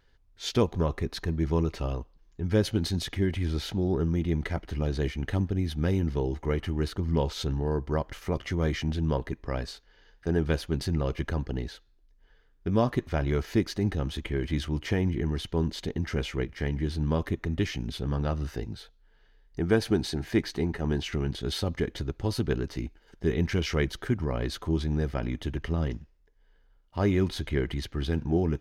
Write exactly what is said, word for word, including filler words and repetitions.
Stock markets can be volatile. Investments in securities of small and medium capitalization companies may involve greater risk of loss and more abrupt fluctuations in market price than investments in larger companies. The market value of fixed income securities will change in response to interest rate changes and market conditions, among other things. Investments in fixed income instruments are subject to the possibility that interest rates could rise, causing their value to decline. High-yield securities present more